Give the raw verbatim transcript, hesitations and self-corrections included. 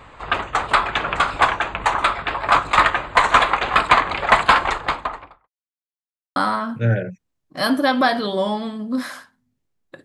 Ah, É, é um trabalho longo.